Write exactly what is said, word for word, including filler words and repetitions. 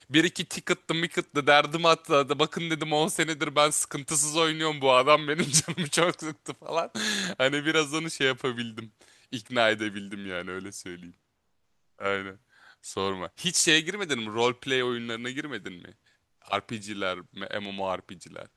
Bir iki ticket'lı micket'lı derdim hatta da bakın dedim on senedir ben sıkıntısız oynuyorum bu adam benim canımı çok sıktı falan. Hani biraz onu şey yapabildim. İkna edebildim yani öyle söyleyeyim. Aynen. Sorma. Hiç şeye girmedin mi? Role play oyunlarına girmedin mi? R P G'ler, MMORPG'ler.